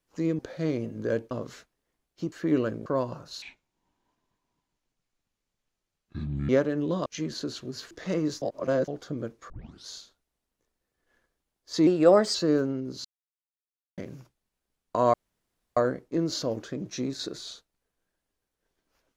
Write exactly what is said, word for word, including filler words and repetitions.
the pain that of keep feeling cross. Mm-hmm. Yet in love, Jesus was pays the ultimate price. See, your sins are, are insulting Jesus.